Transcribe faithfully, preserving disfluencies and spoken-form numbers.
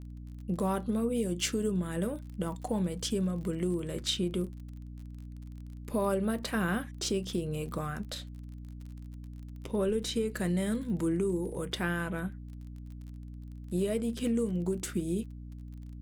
Got ma wiye ocudo malo dok kome tye ma blue lacido. Pol matar tye ki inge got. Polo tye ka nen blue otara. Yadi ki lum gutwi.